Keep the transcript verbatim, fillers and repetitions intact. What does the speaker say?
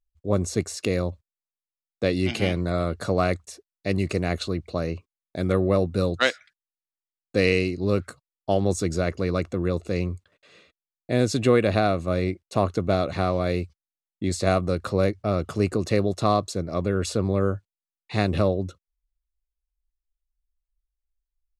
one sixth scale that you mm-hmm. can uh, collect and you can actually play. And they're well built. Right. They look almost exactly like the real thing. And it's a joy to have. I talked about how I used to have the collect, uh, Coleco tabletops and other similar handheld